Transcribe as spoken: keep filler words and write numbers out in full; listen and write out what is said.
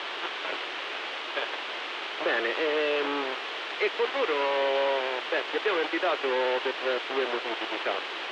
Bene, ehm, e con loro beh, ti abbiamo invitato per due motivi, diciamo.